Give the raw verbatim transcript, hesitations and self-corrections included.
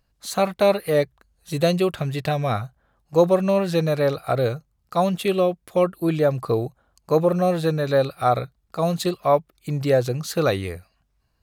Charter act जिदाइनजौ थामजिथाम आ गवर्नर-जेनेरेल आरो council of fort उइलियामखौ governor-general R council of इन्डियाजों सोलायो।